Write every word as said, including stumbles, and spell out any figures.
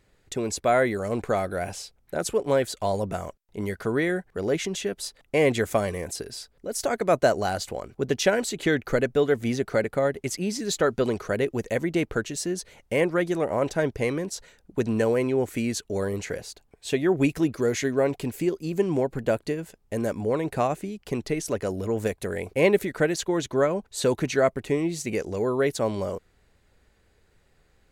to inspire your own progress. That's what life's all about, in your career, relationships, and your finances. Let's talk about that last one. With the Chime Secured Credit Builder Visa Credit Card, it's easy to start building credit with everyday purchases and regular on-time payments with no annual fees or interest. So your weekly grocery run can feel even more productive, and that morning coffee can taste like a little victory. And if your credit scores grow, so could your opportunities to get lower rates on loan.